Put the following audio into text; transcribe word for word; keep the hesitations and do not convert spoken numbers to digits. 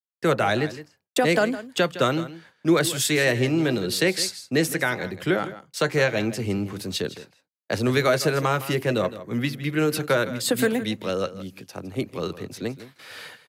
Det var dejligt. Job done. Job done. Nu associerer jeg hende med noget sex. Næste gang er det klør, så kan jeg ringe til hende potentielt. Altså nu vil jeg godt sætte det meget firkantet op, men vi, vi bliver nødt til at gøre, vi, vi, vi er bredere, vi kan tage den helt brede pensel, ikke?